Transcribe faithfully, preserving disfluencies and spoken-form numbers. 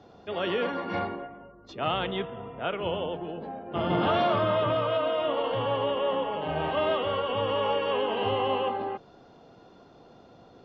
Тянет дорогу.